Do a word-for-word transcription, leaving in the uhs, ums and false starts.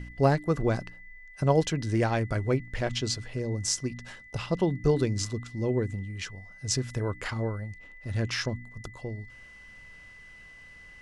Black with wet, and altered to the eye by white patches of hail and sleet, the huddled buildings looked lower than usual, as if they were cowering and had shrunk with the cold.